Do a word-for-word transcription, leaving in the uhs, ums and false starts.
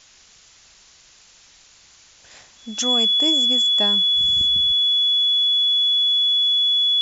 джой ты звезда